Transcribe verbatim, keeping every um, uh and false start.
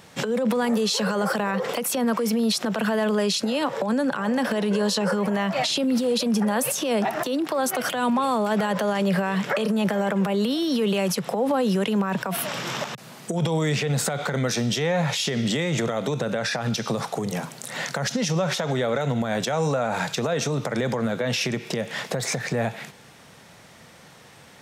Ыры буландейші ғалықыра. Татьяна Кузьминична барғадарлы onun Анна Харидил жағывна. Шемье жен династия тень поластықыра малалада адаланиға. Эрнегаларым Бали, Юлия Дюкова, Юрий Марков. Удовый жен саккармы жінже, шемье юраду дада шанчықлық куня. Кашны жулақ шагу яврану маяджалла, жылай жыл парле бұрнаган шеріпте тәрсліхлі